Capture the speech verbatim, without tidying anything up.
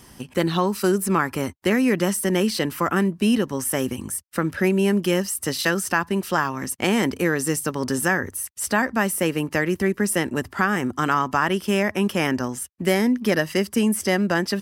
than Whole Foods Market. They're your destination for unbeatable savings, from premium gifts to show-stopping flowers and irresistible desserts. Start by saving thirty-three percent with Prime on all body care and candles. Then get a fifteen-stem bunch of